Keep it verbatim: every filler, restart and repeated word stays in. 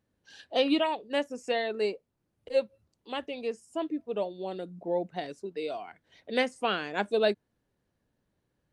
And you don't necessarily, if my thing is, some people don't want to grow past who they are, and that's fine. I feel like